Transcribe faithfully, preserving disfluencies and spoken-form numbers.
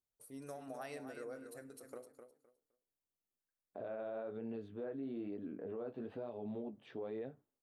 في نوع معين من الروايات بتحب تقرأه؟ آه بالنسبة لي ال- الروايات اللي فيها غموض شوية،